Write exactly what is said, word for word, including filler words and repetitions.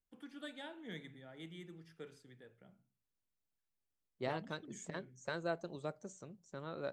tutucu da gelmiyor gibi ya. yedi yedi buçuk arası bir deprem. Ya Yanlış mı kan- sen düşünüyorum? sen zaten uzaktasın. Sana